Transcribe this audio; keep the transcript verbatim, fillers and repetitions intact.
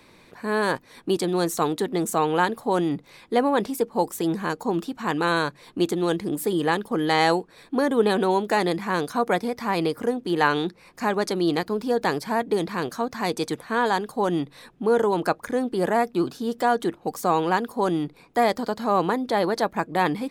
ห้ามีจำนวน สองจุดหนึ่งสอง ล้านคนและเมื่อวันที่สิบหกสิงหาคมที่ผ่านมามีจำนวนถึงสี่ล้านคนแล้วเมื่อดูแนวโน้มการเดินทางเข้าประเทศไทยในครึ่งปีหลังคาดว่าจะมีนักท่องเที่ยวต่างชาติเดินทางเข้าไทย เจ็ดจุดห้า ล้านคนเมื่อรวมกับครึ่งปีแรกอยู่ที่ เก้าจุดหกสอง ล้านคนแต่ททท.มั่นใจว่าจะผลักดันให้